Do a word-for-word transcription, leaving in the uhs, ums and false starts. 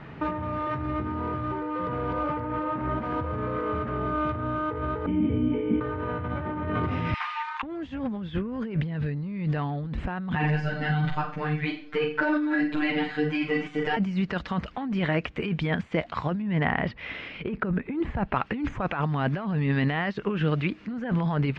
Bonjour, bonjour et bienvenue dans Une Femme Radio Zone quatre-vingt-trois point huit et comme tous les mercredis de dix-sept heures à dix-huit heures trente en direct, eh bien c'est Remue Ménage. Et comme une fois par, une fois par mois dans Remue Ménage, aujourd'hui nous avons rendez-vous